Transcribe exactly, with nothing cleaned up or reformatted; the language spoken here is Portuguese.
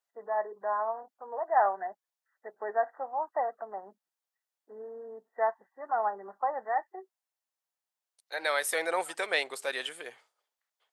que daria dá um filme legal, né? Depois acho que eu vou ver também. E você assistiu? Não, ainda não foi, o Jack? É, não, esse eu ainda não vi também, gostaria de ver.